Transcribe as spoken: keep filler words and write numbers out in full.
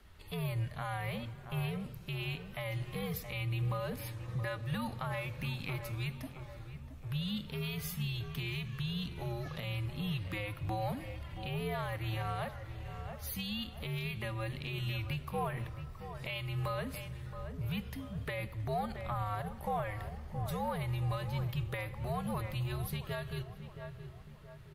N I M A L S, animals. W I T H with B A C K B O N E, backbone. A R E R C A L L E D, cold. Animals with backbone are called. जो animal जिनकी backbone होती है उसे क्या कहते हैं?